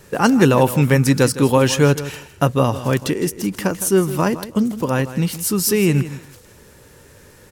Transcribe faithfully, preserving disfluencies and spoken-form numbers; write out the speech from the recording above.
angelaufen, wenn sie das Geräusch hört, aber heute ist die Katze weit und breit nicht zu sehen.